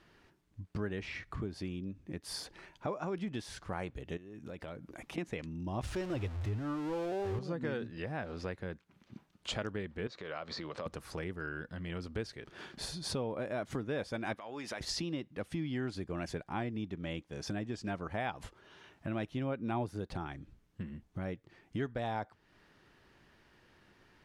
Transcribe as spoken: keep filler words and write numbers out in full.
British cuisine. It's how how would you describe it? it? Like a I can't say a muffin, like a dinner roll. It was like a yeah, it was like a Cheddar Bay biscuit, obviously without the flavor. I mean, it was a biscuit. So uh, for this, and I've always I've seen it a few years ago, and I said I need to make this, and I just never have. And I'm like, you know what? Now's the time, hmm. right? You're back.